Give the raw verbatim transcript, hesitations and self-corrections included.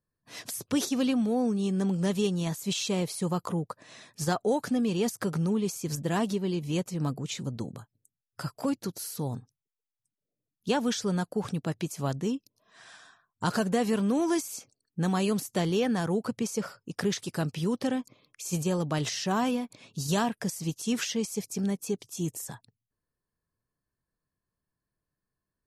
Вспыхивали молнии на мгновение, освещая все вокруг. За окнами резко гнулись и вздрагивали ветви могучего дуба. Какой тут сон! Я вышла на кухню попить воды, а когда вернулась, на моем столе, на рукописях и крышке компьютера сидела большая, ярко светившаяся в темноте птица.